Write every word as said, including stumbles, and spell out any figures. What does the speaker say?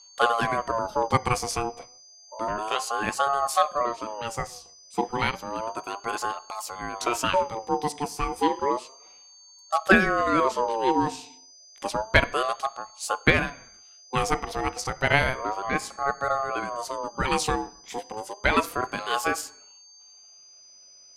Termina por un Ruta trescientos sesenta, donde sigues en círculos en mesas circulares, obviamente te empieza el paso de trescientos puntos que son círculos, y te digo de los individuos que son parte del equipo se operan. Y esa persona que está operada, los demás van operando y le van diciendo cuáles son sus principales fortalezas